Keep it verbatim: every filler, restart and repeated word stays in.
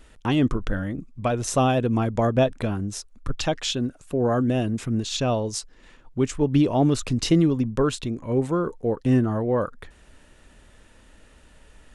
I am preparing, by the side of my barbette guns, protection for our men from the shells which will be almost continually bursting over or in our work.